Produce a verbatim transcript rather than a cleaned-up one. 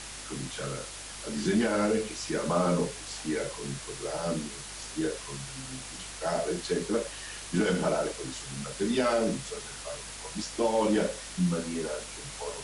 cominciare a, a disegnare, che sia a mano, che sia con i programmi, che sia con il digitale, eccetera. Bisogna imparare quali sono i materiali, bisogna fare un po' di storia in maniera anche un po'